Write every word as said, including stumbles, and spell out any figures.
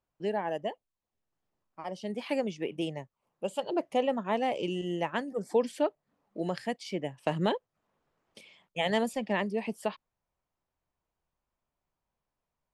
قادرة على ده، علشان دي حاجة مش بإيدينا. بس أنا باتكلم على اللي عنده الفرصة وما خدش ده، فاهمة؟ يعني أنا مثلًا كان عندي واحد صاحبي